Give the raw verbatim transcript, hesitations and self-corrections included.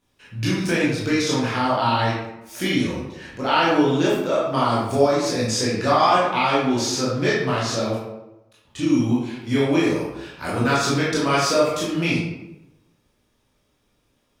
do things based on how I feel. But I will lift up my voice and say, God, I will submit myself to your will. I will not submit to myself to me.